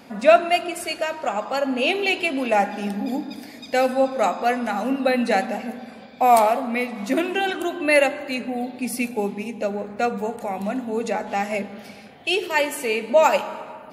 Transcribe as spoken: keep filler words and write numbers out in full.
जब मैं किसी का प्रॉपर नेम लेके बुलाती हूँ तब वो प्रॉपर नाउन बन जाता है, और मैं जनरल ग्रुप में रखती हूँ किसी को भी तब वो तब वो कॉमन हो जाता है। इफ़ आई से बॉय